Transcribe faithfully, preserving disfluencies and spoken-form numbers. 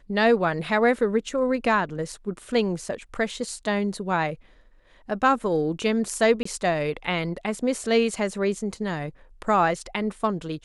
No one, however rich or regardless, would fling such precious stones away. Above all, gems so bestowed, and, as Miss Lees has reason to know, prized and fondly